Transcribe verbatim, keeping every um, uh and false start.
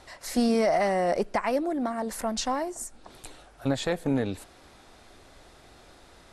في التعامل مع الفرانشايز؟ أنا شايف إن